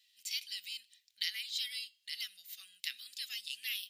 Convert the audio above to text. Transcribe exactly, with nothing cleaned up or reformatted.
Ted Levine đã lấy Jerry để làm một phần cảm hứng cho vai diễn này.